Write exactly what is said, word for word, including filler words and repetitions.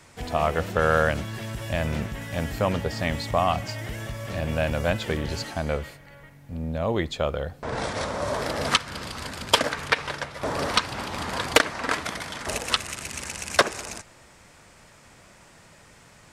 Photographer and, and, and film at the same spots. And then eventually you just kind of know each other.